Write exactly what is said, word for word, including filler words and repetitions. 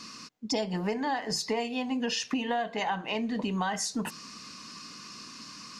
Der Gewinner ist derjenige Spieler, der am Ende die meisten